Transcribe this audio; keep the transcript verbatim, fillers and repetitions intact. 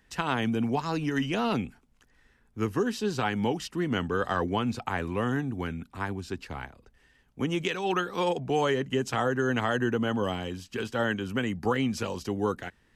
time than while you're young. The verses I most remember are ones I learned when I was a child. When you get older, oh boy, it gets harder and harder to memorize. Just aren't as many brain cells to work on.